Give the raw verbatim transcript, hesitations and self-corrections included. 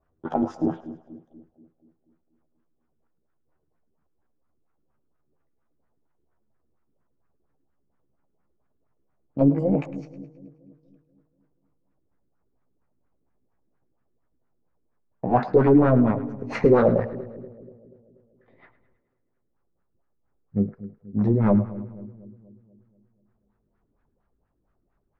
Palestina. Exact. Absolument. Voilà. Dis-moi.